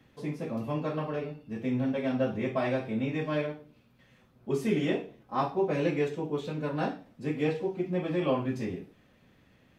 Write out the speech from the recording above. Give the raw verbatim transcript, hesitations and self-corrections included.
सिंह से कंफर्म करना पड़ेगा ये तीन घंटे के अंदर दे पाएगा कि नहीं दे पाएगा। उसी लिए आपको पहले गेस्ट को क्वेश्चन करना है जे गेस्ट को कितने बजे लॉन्ड्री चाहिए।